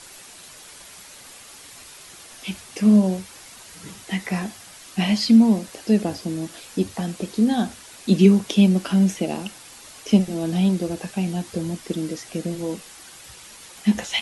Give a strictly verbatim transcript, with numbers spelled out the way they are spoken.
えっと、なんか、私も例えばその一般的な医療系のカウンセラーっていうのは難易度が高いなって思ってるんですけど、なんか